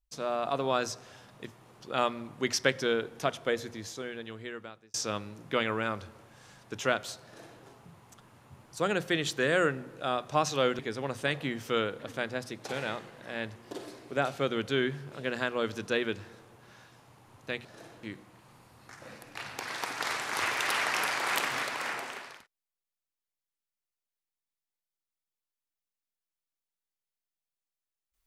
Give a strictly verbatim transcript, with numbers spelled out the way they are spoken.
Uh, otherwise, if, um, we expect to touch base with you soon, and you'll hear about this um, going around the traps. So I'm going to finish there and uh, pass it over because I want to thank you for a fantastic turnout. And without further ado, I'm going to hand it over to David. Thank you.